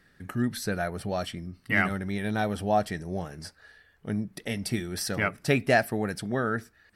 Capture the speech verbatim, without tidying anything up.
groups that I was watching. You yeah. know what I mean? And I was watching the ones and, and twos. So yep. take that for what it's worth.